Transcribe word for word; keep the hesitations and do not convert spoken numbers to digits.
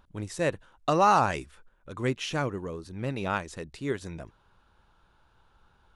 When he said, "Alive!" a great shout arose, and many eyes had tears in them.